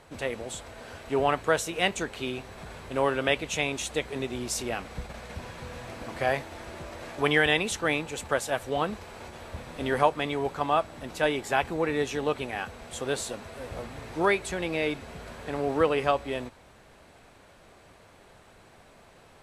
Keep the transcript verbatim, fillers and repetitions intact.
tables, you'll want to press the Enter key in order to make a change stick into the E C M. Okay? When you're in any screen, just press F one, and your help menu will come up and tell you exactly what it is you're looking at. So this is a, a great tuning aid, and will really help you in